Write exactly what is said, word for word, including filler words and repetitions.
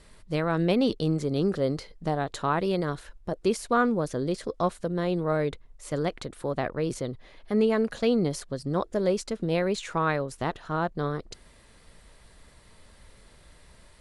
There are many inns in England that are tidy enough, but this one was a little off the main road, selected for that reason, and the uncleanness was not the least of Mary's trials that hard night.